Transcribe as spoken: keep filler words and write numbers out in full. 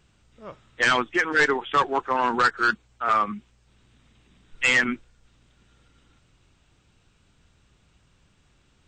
Oh. And I was getting ready to start working on a record, um, and